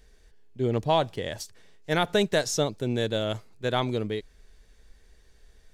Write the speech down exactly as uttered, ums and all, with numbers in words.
doing a podcast. And I think that's something that uh, that I'm going to be